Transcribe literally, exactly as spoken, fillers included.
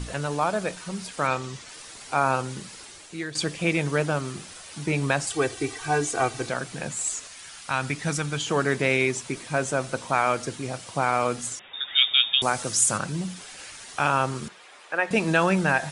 And a lot of it comes from um, your circadian rhythm being messed with because of the darkness, um, because of the shorter days, because of the clouds, if you have clouds, lack of sun. Um, and I think knowing that